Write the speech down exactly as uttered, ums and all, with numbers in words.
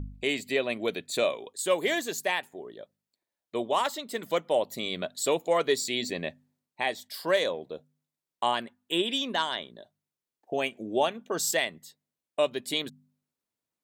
he's dealing with a toe. So here's a stat for you. The Washington football team so far this season has trailed on eighty-nine point one percent of the team's